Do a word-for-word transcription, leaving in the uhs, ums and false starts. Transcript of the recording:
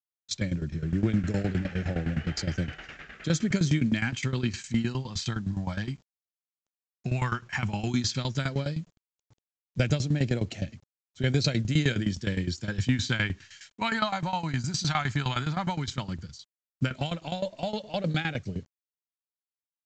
standard here. You win gold in the A-hole Olympics, I think. Just because you naturally feel a certain way or have always felt that way, that doesn't make it okay. So we have this idea these days that if you say, well, you know, I've always, this is how I feel about this, I've always felt like this, that all, all, all automatically